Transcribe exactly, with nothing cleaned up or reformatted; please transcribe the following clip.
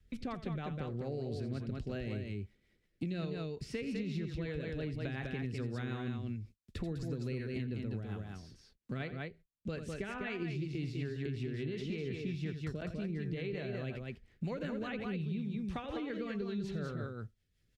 We've talked about the roles and what to play. You know, Sage is your player that plays back and is around towards the later end of the rounds, right? But Skye is, is your is your initiator. She's your collecting your data. Like, like more than likely, you, you probably are going to lose her